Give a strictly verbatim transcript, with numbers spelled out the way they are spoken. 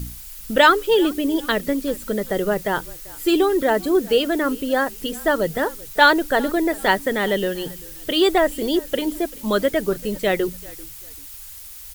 బ్రాహ్మీ లిపిని అర్థం చేసుకున్న తరువాత సిలోన్ రాజు దేవనాంపియా తిస్సా వద్ద తాను కనుగొన్న శాసనాలలోని ప్రియదాసిని ప్రిన్సెప్ మొదట గుర్తించాడు.